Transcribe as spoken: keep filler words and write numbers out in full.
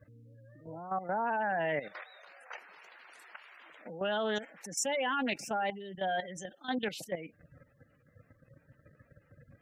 All right. Well, to say I'm excited uh, is an understatement.